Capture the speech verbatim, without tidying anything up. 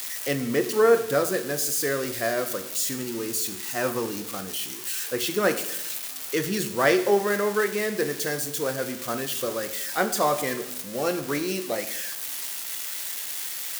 And Mithra doesn't necessarily have like too many ways to heavily punish you. Like she can like, if he's right over and over again, then it turns into a heavy punish. But like, I'm talking one read, like